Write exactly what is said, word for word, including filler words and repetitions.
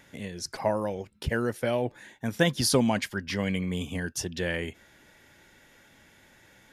is Carl Carafell, and thank you so much for joining me here today.